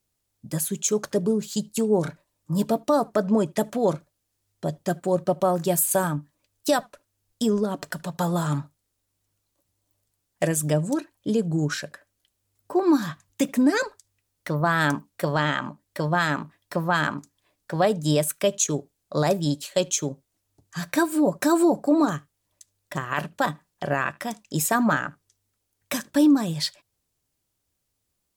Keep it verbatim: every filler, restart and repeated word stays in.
Да сучок-то был хитер, не попал под мой топор. Под топор попал я сам, тяп, и лапка пополам. Разговор лягушек. Кума, ты к нам? К вам, к вам, к вам, к вам. К воде скачу, ловить хочу. А кого, кого, кума? Карпа, рака и сама. Как поймаешь?